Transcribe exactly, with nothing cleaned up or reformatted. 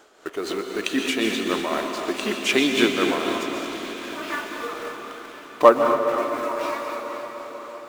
Because they keep changing their minds. They keep changing their minds. Pardon?